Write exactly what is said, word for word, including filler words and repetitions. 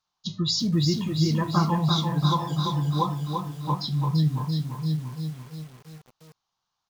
Si possible d'étudier l'apparence de morceaux de bois quand il brûle.